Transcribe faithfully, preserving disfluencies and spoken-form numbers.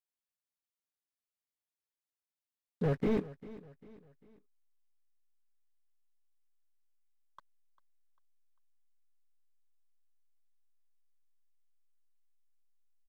Berarti